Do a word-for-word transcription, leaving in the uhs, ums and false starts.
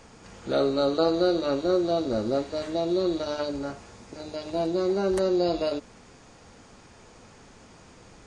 La la la la la la la la la la la la la la la la la la la la la.